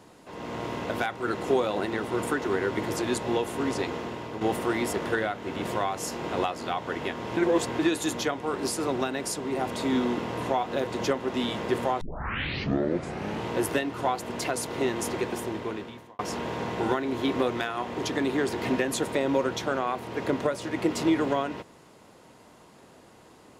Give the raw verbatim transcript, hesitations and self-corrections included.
evaporator coil in your refrigerator because it is below freezing. It will freeze, it periodically defrosts, allows it to operate again. And of course, this is just jumper. This is a Lennox, so we have to have to jumper the defrost. As then cross the test pins to get this thing to go into defrost. We're running heat mode now. What you're going to hear is the condenser fan motor turn off, the compressor to continue to run.